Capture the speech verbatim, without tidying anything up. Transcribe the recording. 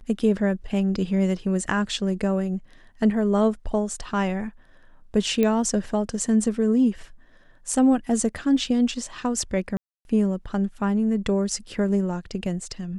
It gave her a pang to hear that he was actually going, and her love pulsed higher, but she also felt a sense of relief, somewhat as a conscientious housebreaker might feel upon finding the door securely locked against him.